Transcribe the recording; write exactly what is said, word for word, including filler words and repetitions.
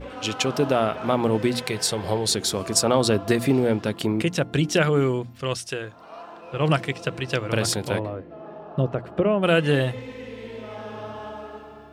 Že čo teda mám robiť, keď som homosexuál, keď sa naozaj definujem takým... Keď ťa priťahujú proste, rovnaké, keď ťa priťahujú rovnaké pohlavy. No tak v prvom rade